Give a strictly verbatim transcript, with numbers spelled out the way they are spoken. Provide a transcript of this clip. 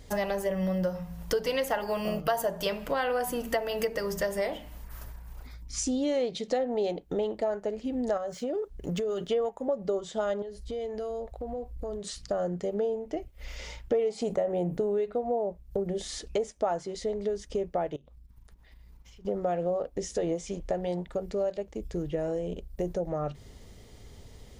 ganas del mundo. ¿Tú tienes algún pasatiempo, algo así también que te gusta hacer? Sí, de hecho también me encanta el gimnasio. Yo llevo como dos años yendo como constantemente, pero sí también tuve como unos espacios en los que paré. Sin embargo, estoy así también con toda la actitud ya de, de tomar.